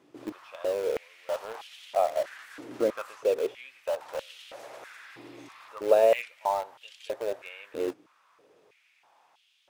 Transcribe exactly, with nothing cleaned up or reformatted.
the channel or whatever, uh, brings up the same issues that the, the lag on this particular game is